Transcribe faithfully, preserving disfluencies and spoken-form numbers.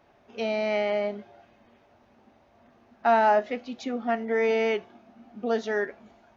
in uh, fifty-two hundred Blizzard